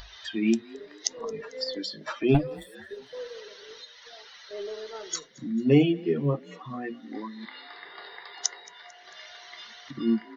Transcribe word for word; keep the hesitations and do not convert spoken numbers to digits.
three, three, three. Maybe about five, one. Mm.